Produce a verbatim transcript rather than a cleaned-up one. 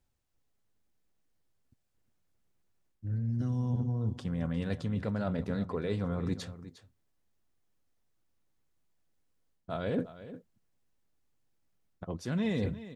No, que mi amiga la química me la metió en el colegio, mejor dicho. A ver, las opciones.